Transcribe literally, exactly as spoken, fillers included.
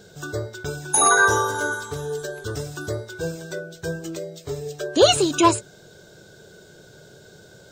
Daisy dressed